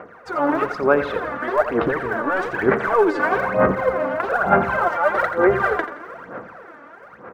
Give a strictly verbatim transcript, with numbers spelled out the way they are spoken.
It's only insulation. You're lucky you're making the rest of your cozy.